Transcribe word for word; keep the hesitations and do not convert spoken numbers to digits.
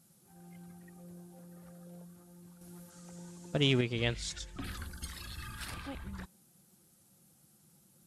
What are you weak against?